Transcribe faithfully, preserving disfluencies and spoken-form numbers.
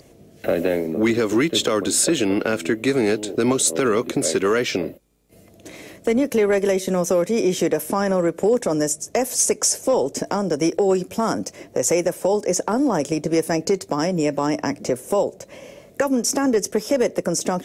We have reached our decision after giving it the most thorough consideration. The Nuclear Regulation Authority issued a final report on this F six fault under the Oi plant. They say the fault is unlikely to be affected by a nearby active fault. Government standards prohibit the construction